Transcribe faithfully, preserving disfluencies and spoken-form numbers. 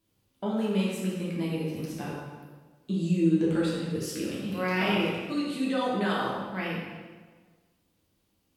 only makes me think negative things about you, the person who is spewing hate. Right. Who you don't know. Right.